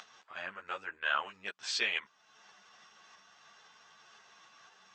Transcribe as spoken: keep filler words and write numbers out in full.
I am another now and yet the same.